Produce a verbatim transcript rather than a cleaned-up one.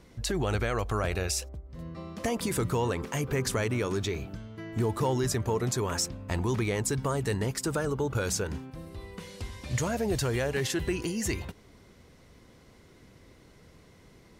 to one of our operators. Thank you for calling Apex Radiology. Your call is important to us and will be answered by the next available person. Driving a Toyota should be easy.